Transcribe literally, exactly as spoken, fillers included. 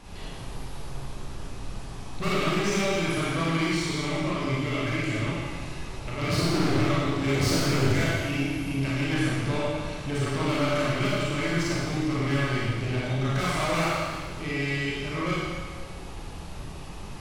Bueno, también se ha faltado eso, ¿no? Para volver a América, ¿no? Además, es una de la América y, y también le faltó, le faltó ganar campeonatos. Por ahí destacó un torneo de, de la CONCACAF. Ahora, eh, Robert,